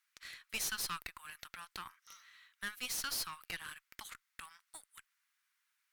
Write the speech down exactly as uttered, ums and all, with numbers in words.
Vissa saker går inte att prata om. Men vissa saker är bortom ord.